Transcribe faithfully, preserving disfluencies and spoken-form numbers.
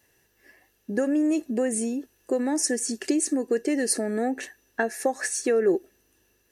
Dominique Bozzi commence le cyclisme aux côtés de son oncle à Forciolo.